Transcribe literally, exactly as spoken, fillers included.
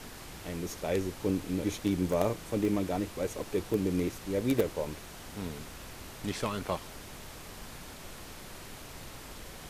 eines Reisekunden geschrieben war, von dem man gar nicht weiß, ob der Kunde im nächsten Jahr wiederkommt. Hm. Nicht so einfach.